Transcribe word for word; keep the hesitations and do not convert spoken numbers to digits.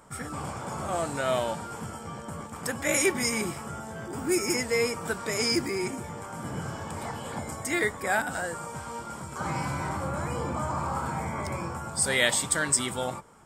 Oh no. The baby! We ate the baby! Dear God. So yeah, she turns evil.